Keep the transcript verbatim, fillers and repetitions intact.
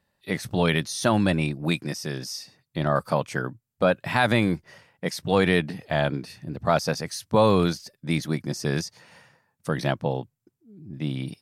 exploited so many weaknesses in our culture. But having exploited and in the process exposed these weaknesses, for example, the